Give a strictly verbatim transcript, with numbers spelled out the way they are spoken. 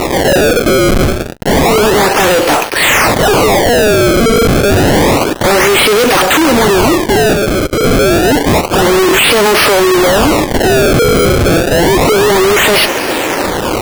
Enregistré par tous les moyens, par une chair en formulaire, et un message